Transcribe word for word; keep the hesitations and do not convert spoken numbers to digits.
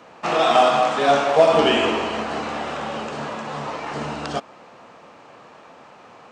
Der Fortbewegung.